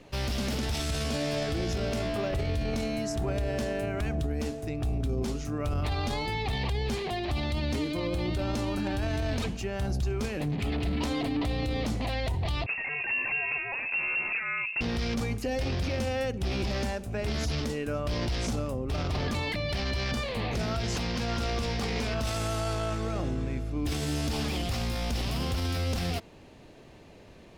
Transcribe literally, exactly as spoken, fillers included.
There is a place where everything goes wrong. People don't have a chance to improve. We take it, we have faced it all so long. Cause you know we are only fools.